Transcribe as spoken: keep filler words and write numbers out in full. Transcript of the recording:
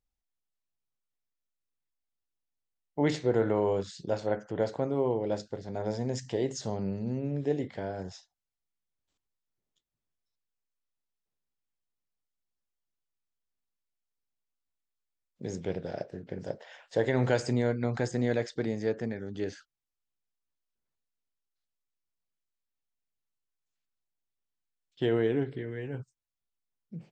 Uy, pero los, las fracturas cuando las personas hacen skate son delicadas. Es verdad, es verdad. O sea que nunca has tenido, nunca has tenido la experiencia de tener un yeso. Qué bueno, qué bueno.